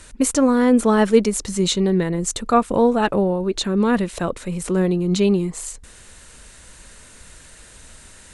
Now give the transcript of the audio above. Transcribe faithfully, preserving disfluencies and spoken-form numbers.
Mister Lyon's lively disposition and manners took off all that awe which I might have felt for his learning and genius.